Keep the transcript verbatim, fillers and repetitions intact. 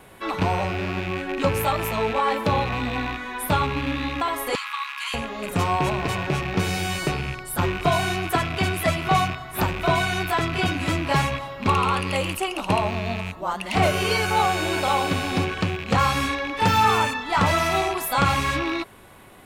玉手掃歪風，心得四方驚撞。神風震驚四方，神風震驚遠近，萬里青紅，雲起風動。